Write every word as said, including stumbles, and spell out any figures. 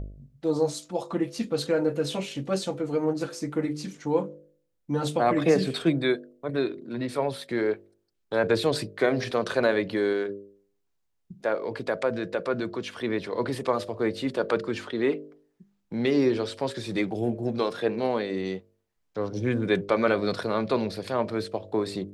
dans un sport collectif, parce que la natation, je sais pas si on peut vraiment dire que c'est collectif, tu vois. Mais un sport Bah, Après, il y a ce collectif, truc de. Moi, le- la différence, parce que la natation, c'est que quand même, tu t'entraînes avec. euh, t'as- ok, t'as pas de, t'as pas de coach privé, tu vois. Ok, c'est pas un sport collectif, t'as pas de coach privé, mais genre, je pense que c'est des gros groupes d'entraînement et genre, juste vous êtes pas mal à vous entraîner en même temps, donc ça fait un peu sport co aussi.